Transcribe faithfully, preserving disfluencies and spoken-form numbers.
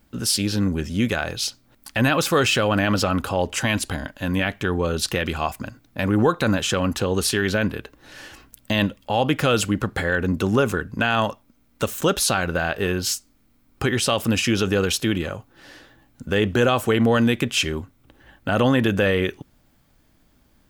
the season with you guys. And that was for a show on Amazon called Transparent, and the actor was Gabby Hoffman. And we worked on that show until the series ended. And all because we prepared and delivered. Now, the flip side of that is put yourself in the shoes of the other studio. They bit off way more than they could chew. Not only did they